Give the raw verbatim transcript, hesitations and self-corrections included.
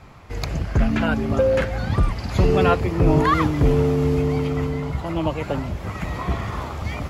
Ganda, di ba? Zoom pa natin yung windmill. Sana makita niyo.